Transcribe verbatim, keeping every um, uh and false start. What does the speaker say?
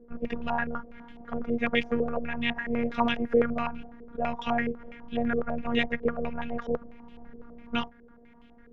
ถึงบ้านก่อนที่จะไปสู่อารมณ์นั้นเนี่ยให้เข้ามาที่เฟรมก่อนแล้วค่อยเล่นอารมณ์นั้นเราอยากจะเก็บอารมณ์นั้นในคุกเนาะ